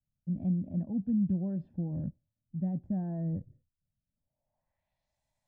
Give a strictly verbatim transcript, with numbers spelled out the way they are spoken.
and, and, and open doors for that, uh,